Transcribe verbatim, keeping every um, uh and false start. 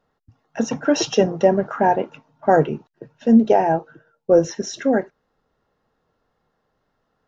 As a Christian democratic party, Fine Gael was historically